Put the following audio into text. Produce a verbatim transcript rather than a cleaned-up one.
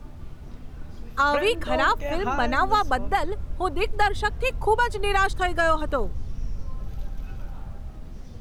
આવી ખરાબ ફિલ્મ બનાવવા બદલ હું દિગ્દર્શકથી ખૂબ જ નિરાશ થઈ ગયો હતો.